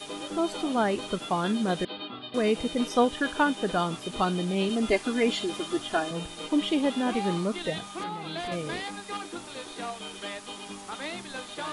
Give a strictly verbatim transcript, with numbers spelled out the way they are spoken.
Most delight the fond mother way to consult her confidants upon the name and decorations of the child, whom she had not even looked at for many days.